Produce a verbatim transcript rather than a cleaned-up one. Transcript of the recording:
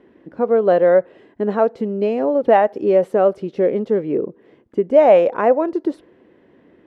cover letter, and how to nail that E S L teacher interview. Today, I wanted to